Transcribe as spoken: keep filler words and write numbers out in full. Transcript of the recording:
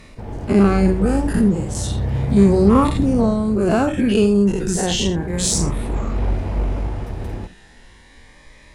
and I welcome this. You will not be long without regaining the possession of your self.